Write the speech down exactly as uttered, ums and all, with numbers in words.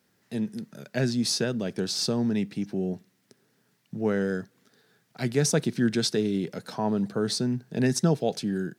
and as you said, like there's so many people where I guess like if you're just a, a common person, and it's no fault to your